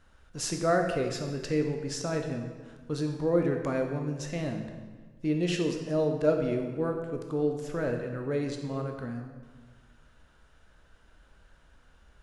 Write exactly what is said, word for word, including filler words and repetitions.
A cigar case on the table beside him was embroidered by a woman's hand. The initials L W worked with gold thread in a raised monogram.